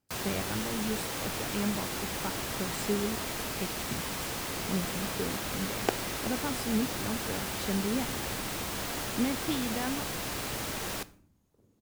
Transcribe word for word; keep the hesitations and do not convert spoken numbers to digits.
just att jag enbart fick fatt på soltecknet och information om det. Och det fanns så mycket jag inte kände igen. Med tiden